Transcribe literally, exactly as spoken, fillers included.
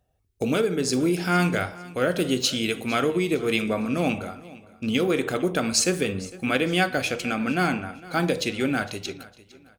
Omwebembezi w'ihanga orategekiire kumara obwire buringwa munonga ni Yoweri Kaguta Museveni kumara emyaka ashatu na munaana kandi akiriyo nategeka.